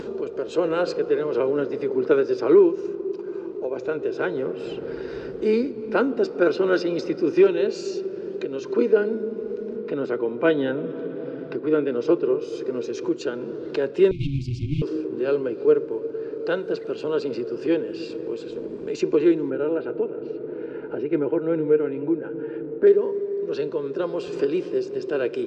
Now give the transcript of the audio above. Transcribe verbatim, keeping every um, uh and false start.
Pues personas que tenemos algunas dificultades de salud o bastantes años y tantas personas e instituciones que nos cuidan, que nos acompañan, que cuidan de nosotros, que nos escuchan, que atienden nuestra salud de alma y cuerpo. Tantas personas e instituciones, pues es imposible enumerarlas a todas, así que mejor no enumero a ninguna, pero nos encontramos felices de estar aquí.